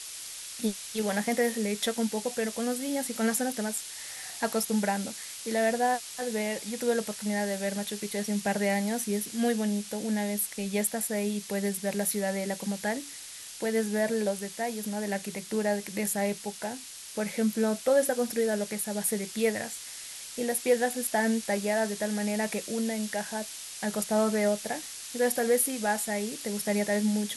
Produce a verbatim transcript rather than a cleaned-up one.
Y, y bueno, a gente le choca un poco, pero con los días y con las horas te vas acostumbrando. Y la verdad, ver, yo tuve la oportunidad de ver Machu Picchu hace un par de años y es muy bonito una vez que ya estás ahí y puedes ver la ciudadela como tal, puedes ver los detalles, ¿no? De la arquitectura de, de esa época. Por ejemplo, todo está construido a lo que es a base de piedras y las piedras están talladas de tal manera que una encaja al costado de otra. Entonces tal vez si vas ahí, te gustaría tal vez mucho